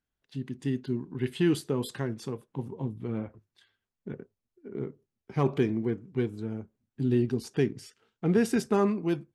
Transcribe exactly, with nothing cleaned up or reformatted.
G P T to refuse those kinds of of, of uh, uh, uh, helping with with uh, illegal things. And this is done with